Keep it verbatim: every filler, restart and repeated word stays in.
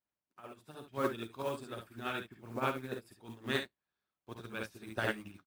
allo stato attuale delle cose la finale più probabile secondo me potrebbe essere Italia-Inghilterra.